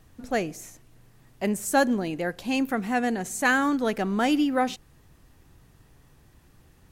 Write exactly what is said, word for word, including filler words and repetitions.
place. And suddenly there came from heaven a sound like a mighty rushing